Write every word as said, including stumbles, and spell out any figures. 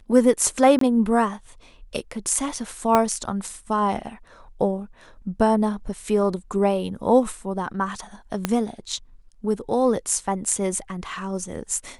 With its flaming breath, it could set a forest on fire, or burn up a field of grain, or, for that matter, a village, with all its fences and houses,